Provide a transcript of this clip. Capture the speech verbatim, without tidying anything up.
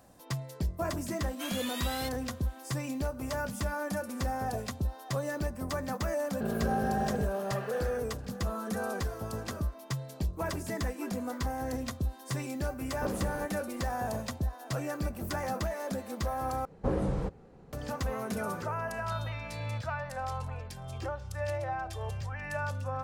Why be say that you in my mind? Say you no be option, no be lie. Oh yeah, make you run away, make you fly away. Oh no, no, no. Why be say that you in my mind? Say you no be option, no be lie. Oh yeah, make you fly away, make you run. So make you call on me, call on me. You don't say I go pull up on